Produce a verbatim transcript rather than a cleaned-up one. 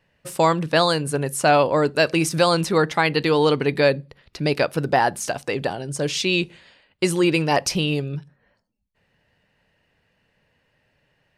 formed villains, and it's so, or at least villains who are trying to do a little bit of good to make up for the bad stuff they've done. And so she is leading that team.